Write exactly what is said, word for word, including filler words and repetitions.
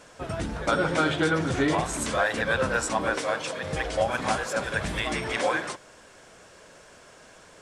Weiterfreistellung gesehen. zwei, hier wird das haben wir jetzt momentan ist ja wieder gnädig gewollt.